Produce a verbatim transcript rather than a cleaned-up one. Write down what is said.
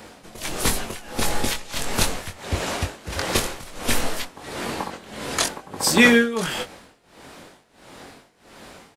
It's you.